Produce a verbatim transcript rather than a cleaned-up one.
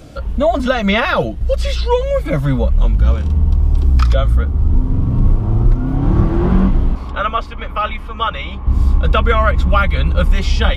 No one's letting me out. What is wrong with everyone? I'm going. Going for it. And I must admit, value for money, a W R X wagon of this shape